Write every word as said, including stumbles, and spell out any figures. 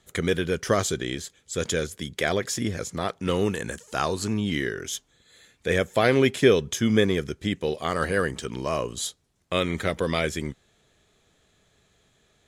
committed atrocities such as the galaxy has not known in a thousand years. They have finally killed too many of the people Honor Harrington loves. Uncompromising